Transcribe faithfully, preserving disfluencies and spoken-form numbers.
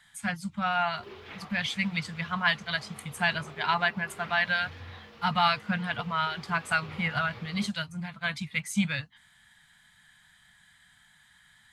Ist halt super, super erschwinglich und wir haben halt relativ viel Zeit. Also wir arbeiten halt zwar beide, aber können halt auch mal einen Tag sagen, okay, jetzt arbeiten wir nicht und dann sind halt relativ flexibel.